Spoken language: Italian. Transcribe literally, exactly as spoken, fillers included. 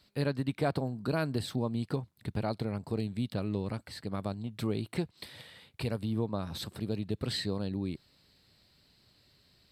era dedicato a un grande suo amico, che peraltro era ancora in vita allora, che si chiamava Nick Drake, che era vivo ma soffriva di depressione. Lui